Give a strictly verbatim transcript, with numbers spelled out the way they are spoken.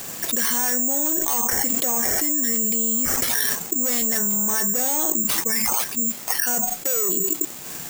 The hormone oxytocin released when a mother breastfeeds her baby.